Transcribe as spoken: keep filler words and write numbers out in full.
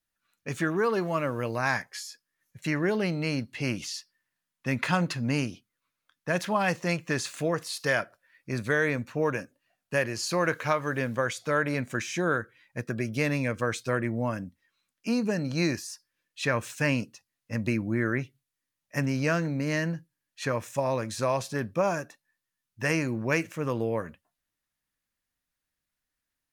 If you really want to relax, if you really need peace, then come to me. That's why I think this fourth step is very important. That is sort of covered in verse thirty and for sure at the beginning of verse thirty-one. Even youths shall faint and be weary, and the young men shall fall exhausted, but they who wait for the Lord